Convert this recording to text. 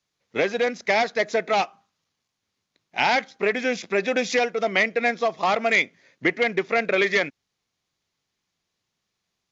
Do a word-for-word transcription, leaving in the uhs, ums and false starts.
residence, caste, et cetera acts prejudicial to the maintenance of harmony between different religions.